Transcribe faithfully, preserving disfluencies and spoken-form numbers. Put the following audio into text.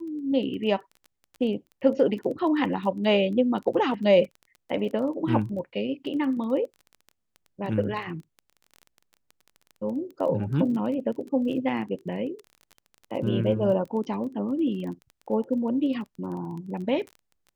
nghỉ việc thì thực sự thì cũng không hẳn là học nghề nhưng mà cũng là học nghề, tại vì tớ cũng học Ừ. một cái kỹ năng mới và tự Ừ. làm. Đúng, Ừ cậu hứ. không nói thì tớ cũng không nghĩ ra việc đấy. Tại vì bây Ừ. giờ là cô cháu tớ thì cô ấy cứ muốn đi học mà làm bếp.